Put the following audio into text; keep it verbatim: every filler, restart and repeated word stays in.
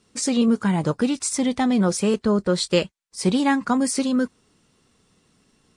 ムスリムから独立するための政党として、スリランカムスリム